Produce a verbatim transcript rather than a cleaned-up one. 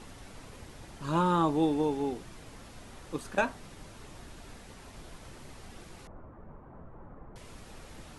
हाँ, वो वो वो उसका